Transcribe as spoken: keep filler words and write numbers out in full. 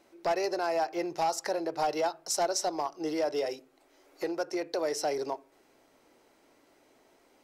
പരേതനായ എൻ ഭാസ്കരന്റെ ഭാര്യ സരസമ്മ നിര്യാതയായി. എൺപത്തിയെട്ട് വയസ്സായിരുന്നു.